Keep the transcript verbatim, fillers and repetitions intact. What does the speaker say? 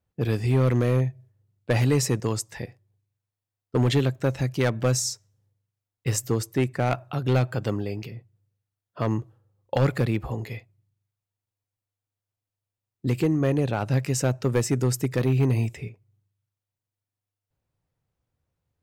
रिद्धि और मैं पहले से दोस्त थे, तो मुझे लगता था कि अब बस इस दोस्ती का अगला कदम लेंगे, हम और करीब होंगे। लेकिन मैंने राधा के साथ तो वैसी दोस्ती करी ही नहीं थी।